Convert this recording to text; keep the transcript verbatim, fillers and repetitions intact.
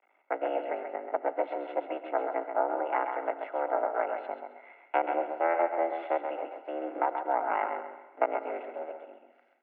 For these reasons, the position should be chosen only after mature deliberation, and his services should be esteemed much more highly than is usually the case.